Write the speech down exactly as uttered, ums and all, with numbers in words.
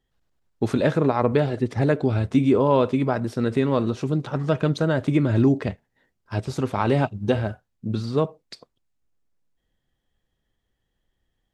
وفي الاخر العربيه هتتهلك وهتيجي اه هتيجي بعد سنتين، ولا شوف انت حاططها كام سنه، هتيجي مهلوكه، هتصرف عليها قدها بالظبط.